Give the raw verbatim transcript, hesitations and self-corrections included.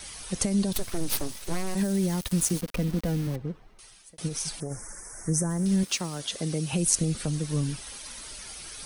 Attend Doctor Crusoe. While I hurry out and see what can be done, Mabel, said Missus Wall, resigning her charge and then hastening from the room.